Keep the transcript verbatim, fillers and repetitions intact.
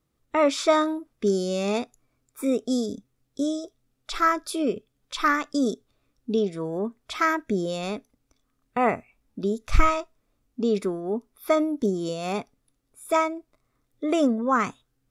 二声别，字义一，差距、差异，例如差别；二，离开，例如分别；三，另外，